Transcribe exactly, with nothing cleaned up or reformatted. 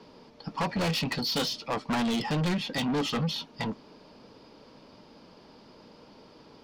The population consists of mainly Hindus and Muslims, and